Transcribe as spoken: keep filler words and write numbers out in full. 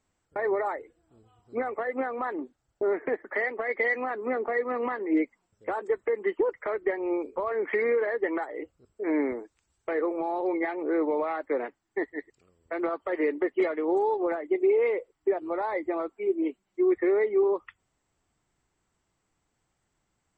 ไปบ่ได้เมืองไผเมืองมันแข่งไผแข่งมันเมืองไผเมืองมันอีกการจะเป็นที่สุดเขายังพอซื้อแล้วจังได๋เออไปโรงหมอโรงยังเออบ่ว่าตัวนั้นท่านว่าไปเดินไปเที่ยวดิโอ้บ่ได้จังนี้เตือนบ่ได้จังว่าพี่นี่อยู่เฉยอยู่